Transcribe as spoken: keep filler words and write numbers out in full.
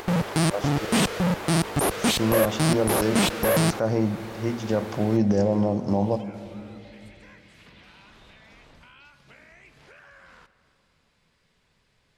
Acho que, acho que ia buscar a rede de apoio dela na nova.